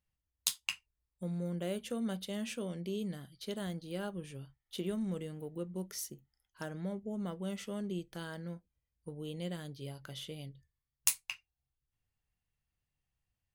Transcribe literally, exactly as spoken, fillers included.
Omunda y'ekyoma ky'eshondiina ky'erangi ya bujwa kiri omu muringo gw'ebokisi harimu obwoma bw'eshonda itaano obwine erangi ya kashenda.